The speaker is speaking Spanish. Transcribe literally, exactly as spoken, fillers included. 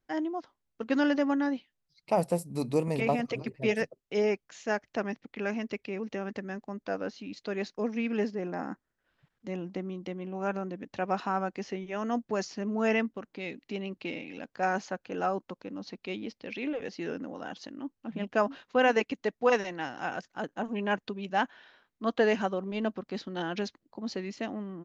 Ah, ni modo, porque no le debo a nadie. Claro, estás, du- duermes Porque hay bajo, gente ¿no? que pierde, exactamente, porque la gente que últimamente me han contado así historias horribles de la, del, de mi, de mi lugar donde me trabajaba, qué sé yo, ¿no? Pues se mueren porque tienen que la casa, que el auto, que no sé qué, y es terrible, había sido de no darse, ¿no? Al fin y al cabo, fuera de que te pueden a- a- a- arruinar tu vida, no te deja dormir, ¿no? Porque es una, res- ¿cómo se dice?